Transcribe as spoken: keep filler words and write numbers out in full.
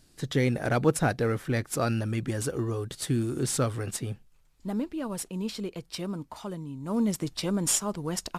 Jane Rabothata reflects on Namibia's road to sovereignty. Namibia was initially a German colony known as the German Southwest